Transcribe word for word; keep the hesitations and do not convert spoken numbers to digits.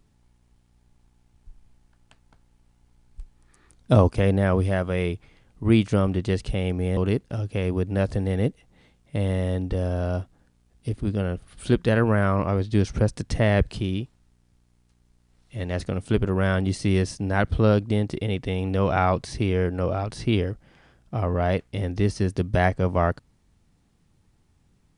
Okay, now we have a redrum that just came in, okay, with nothing in it. And uh, if we're going to flip that around, all I was do is press the tab key, and that's going to flip it around. You see it's not plugged into anything, no outs here, no outs here. All right, and this is the back of our